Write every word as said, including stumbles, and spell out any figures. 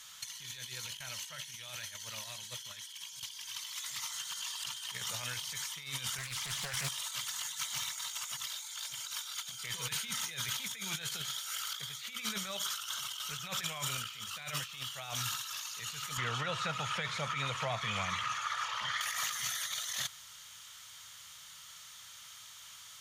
gives you an idea of the kind of pressure you ought to have, what it ought to look like. Here's one hundred sixteen and thirty-six seconds. Okay, so the key, yeah, the key thing with this is if it's heating the milk, there's nothing wrong with the machine. It's not a machine problem. It's just going to be a real simple fix, something in the frothing line.